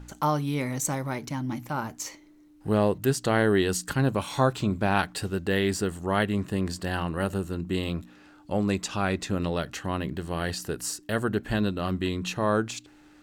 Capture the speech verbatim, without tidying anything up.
all year as I write down my thoughts. Well, this diary is kind of a harking back to the days of writing things down rather than being only tied to an electronic device that's ever dependent on being charged